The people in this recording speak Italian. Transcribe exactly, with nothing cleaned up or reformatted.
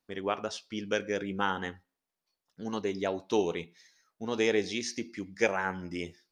mi riguarda Spielberg rimane uno degli autori, uno dei registi più grandi